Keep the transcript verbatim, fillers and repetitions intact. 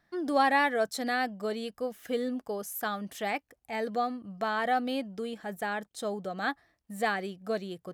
द्वारा रचना गरिएको फिल्मको साउन्डट्र्याक एल्बम बाह्र मे दुई हजार चौधमा जारी गरिएको